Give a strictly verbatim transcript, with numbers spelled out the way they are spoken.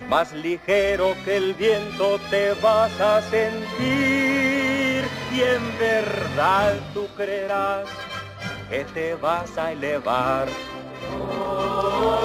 Más ligero que el viento te vas a sentir y en verdad tú creerás que te vas a elevar.